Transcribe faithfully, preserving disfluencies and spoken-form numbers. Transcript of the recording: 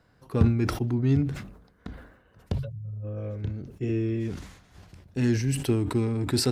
comme Metro Boomin. Euh, et, et juste que, que ça